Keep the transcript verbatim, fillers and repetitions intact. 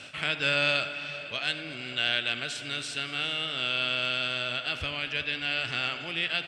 أحدا وأنا لمسنا السماء فوجدناها ملئت